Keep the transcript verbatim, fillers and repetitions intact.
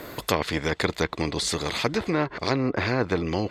بقى في ذاكرتك منذ الصغر. حدثنا عن هذا الموقف